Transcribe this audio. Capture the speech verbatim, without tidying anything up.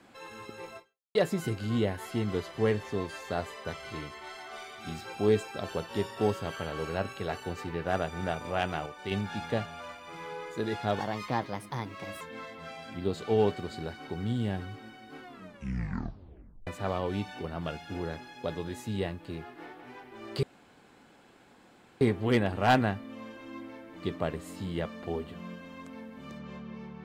Y así seguía haciendo esfuerzos hasta que, dispuesto a cualquier cosa para lograr que la consideraran una rana auténtica, se dejaba arrancar las ancas. Y los otros se las comían. Y yo comenzaba a oír con amargura cuando decían que que, ¡qué buena rana! Que parecía pollo.